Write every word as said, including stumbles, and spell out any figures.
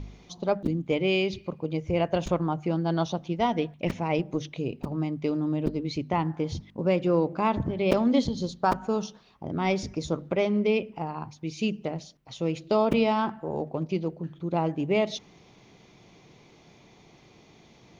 mostra o interés por coñecer a transformación da nosa cidade e fai pois, que aumente o número de visitantes. O vello cárcere é un deses espazos, ademais, que sorprende as visitas, a súa historia, o contido cultural diverso.